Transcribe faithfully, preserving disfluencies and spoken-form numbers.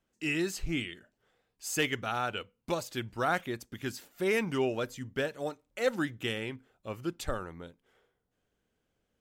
is here. Say goodbye to busted brackets because FanDuel lets you bet on every game of the tournament.